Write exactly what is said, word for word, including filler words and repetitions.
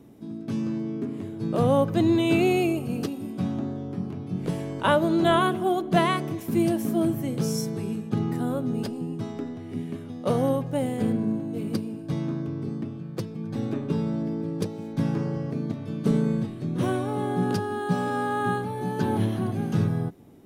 Open me. I will not hold back in fear, for this sweet coming. Open me.